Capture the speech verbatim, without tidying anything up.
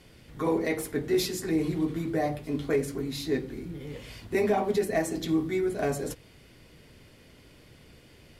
go expeditiously, and he would be back in place where he should be. Yes. Then, God, we just ask that you would be with us as